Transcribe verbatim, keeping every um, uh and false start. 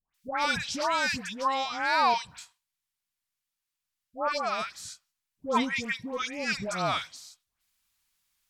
What is trying to draw out products so he can put into us.